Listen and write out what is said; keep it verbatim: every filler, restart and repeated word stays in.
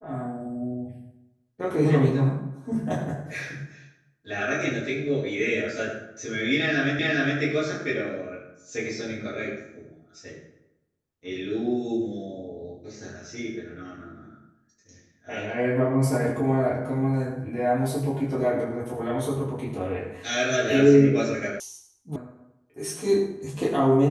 Ah, creo que es lo mismo, ¿no? La verdad que no tengo idea, o sea, se me vienen a la mente, a la mente cosas, pero sé que son incorrectas, como, no sé, el humo, cosas así, pero no, no, no. no. Este, a ver, A ver, vamos a ver cómo, la- cómo le, le damos un poquito, la reformulamos otro poquito. A ver. a ver, dale, a ver si me Eh, puedo acercar. es que, es que aumenta.